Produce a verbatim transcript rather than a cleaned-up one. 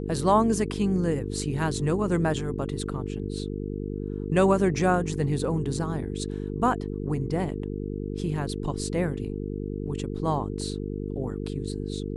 As long as a king lives, he has no other measure but his conscience, no other judge than his own desires. But when dead, he has posterity, which applauds or accuses.